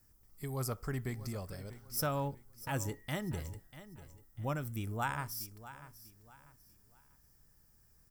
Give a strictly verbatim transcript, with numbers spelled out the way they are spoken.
It was a pretty big deal, David. So, as it ended, one of the last